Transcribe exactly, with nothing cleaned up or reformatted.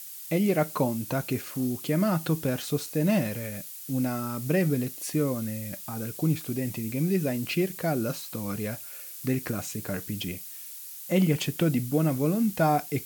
Egli racconta che fu chiamato per sostenere una breve lezione ad alcuni studenti di game design circa la storia del Classic R P G. Egli accettò di buona volontà e